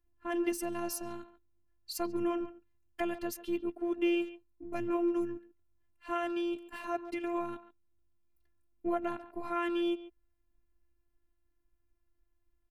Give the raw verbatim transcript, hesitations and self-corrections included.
hande salasa sabu non kala taskiɗo kuuɗe ba lomɗol hani habdilowa waɗa ko hani.